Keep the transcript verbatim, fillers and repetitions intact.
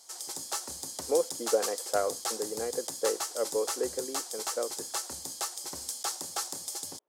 Most Cuban exiles in the United States are both legally and self-displaced.